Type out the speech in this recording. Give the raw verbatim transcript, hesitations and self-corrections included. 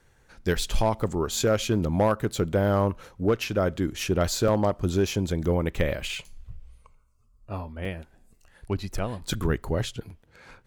There's talk of a recession. The markets are down. What should I do? Should I sell my positions and go into cash? Oh, man. What'd you tell him? It's a great question.